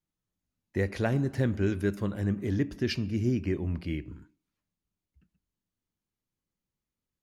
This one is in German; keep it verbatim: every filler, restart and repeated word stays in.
Der kleine Tempel wird von einem elliptischen Gehege umgeben.